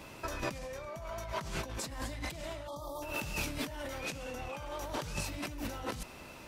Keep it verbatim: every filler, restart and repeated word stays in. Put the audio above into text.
찾을게요. 기다려줘요. 지금 더